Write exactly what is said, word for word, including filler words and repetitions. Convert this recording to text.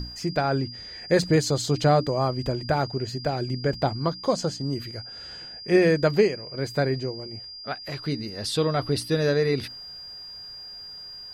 tali è spesso associato a vitalità, curiosità, libertà. Ma cosa significa eh, davvero restare giovani? E quindi è solo una questione di avere il